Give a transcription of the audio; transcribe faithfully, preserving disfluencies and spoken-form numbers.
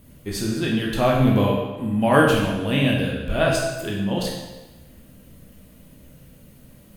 This is, and you're talking about marginal land at best in most